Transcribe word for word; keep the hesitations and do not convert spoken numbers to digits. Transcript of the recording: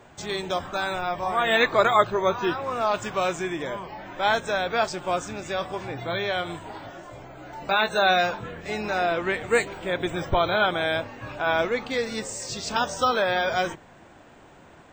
چیه انداختن هوا؟ یعنی کار آکروباتیک. اون آرتی بازی دیگه. بعد ببخشید فارسی زیاد خوب نیست. برای بعد این ریک که بیزنس پارتنرمه، ریک یه شش هفت ساله از